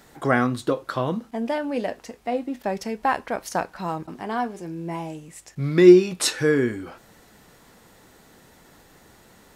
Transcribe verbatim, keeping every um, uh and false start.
grounds dot com. And then we looked at baby photo backdrops dot com and I was amazed. Me too.